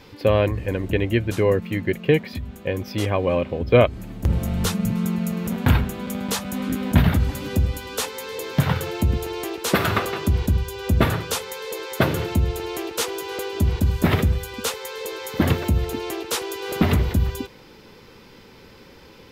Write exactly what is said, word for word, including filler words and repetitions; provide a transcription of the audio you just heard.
It's on, and I'm going to give the door a few good kicks and see how well it holds up.